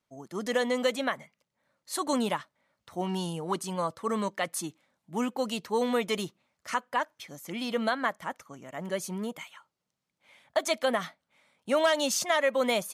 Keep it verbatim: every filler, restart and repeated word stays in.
모두 들었는 거지만은 수궁이라 도미, 오징어, 도루묵같이 물고기 동물들이 각각 벼슬 이름만 맡아 도열한 것입니다요. 어쨌거나 용왕이 신하를 보내